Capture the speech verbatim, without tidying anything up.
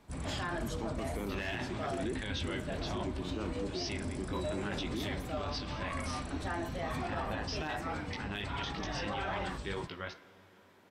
There, the cursor over the top, see that we've got the magic superplus effect. That's that. And now you can just continue on and build the rest.